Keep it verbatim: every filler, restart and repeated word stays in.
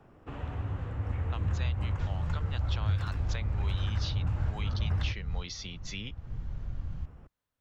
林鄭月娥今日在行政會議前會見傳媒時指